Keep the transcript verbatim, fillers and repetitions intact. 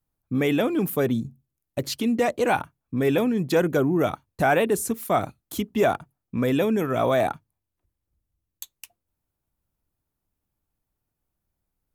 mai launin fari a cikin da'ira mai launin jar garura tare da siffa kibiya mai launin rawaya.